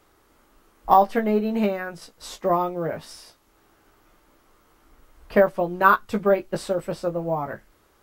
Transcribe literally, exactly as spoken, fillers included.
Alternating hands, strong wrists. Careful not to break the surface of the water.